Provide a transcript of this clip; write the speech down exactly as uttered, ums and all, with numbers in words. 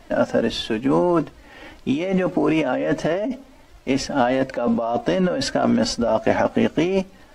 अथर सुजूद। ये जो पूरी आयत है, इस आयत का बातिन और इसका मिस्दाक़ हकीकी